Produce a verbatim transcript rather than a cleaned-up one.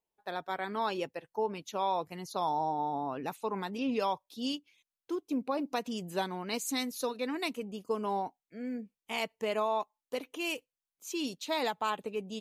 la paranoia per come c'ho, che ne so, la forma degli occhi, tutti un po' empatizzano, nel senso che non è che dicono mm, eh però, perché sì, c'è la parte che dice